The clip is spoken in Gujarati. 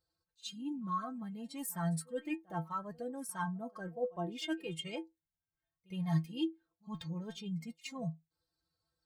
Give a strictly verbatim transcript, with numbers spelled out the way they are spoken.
ચીનમાં મને જે સાંસ્કૃતિક તફાવતોનો સામનો કરવો પડી શકે છે, તેનાથી હું થોડો ચિંતિત છું.